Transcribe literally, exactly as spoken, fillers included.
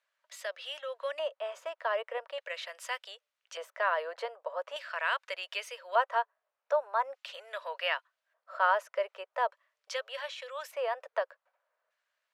सभी लोगों ने ऐसे कार्यक्रम की प्रशंसा की जिसका आयोजन बहुत ही खराब तरीके से हुआ था, तो मन खिन्न हो गया, खास करके तब जब यह शुरू से अंत तक